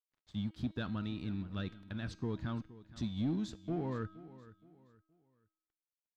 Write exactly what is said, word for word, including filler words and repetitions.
So you keep that money in like an escrow account to use, or